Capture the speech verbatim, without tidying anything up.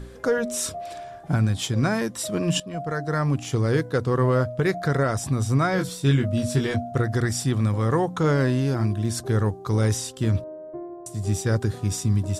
Кажется, а начинает сегодняшнюю программу человек, которого прекрасно знают все любители прогрессивного рока и английской рок-классики шестидесятых и семидесятых